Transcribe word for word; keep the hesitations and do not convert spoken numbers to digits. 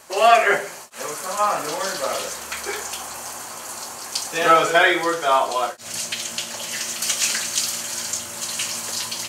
Water. It'll come on, don't worry about it. Rose, how do you work the hot water?